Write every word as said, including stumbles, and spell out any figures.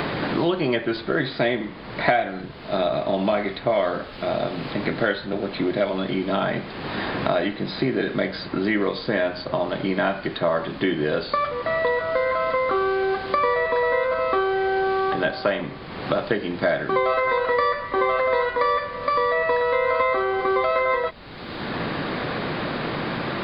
Looking at this very same pattern uh, on my guitar um, in comparison to what you would have on the E ninth, uh, you can see that it makes zero sense on the E ninth guitar to do this in that same uh, picking pattern.